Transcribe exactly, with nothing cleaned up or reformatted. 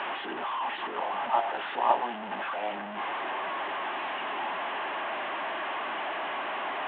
to the hospital after swallowing the train.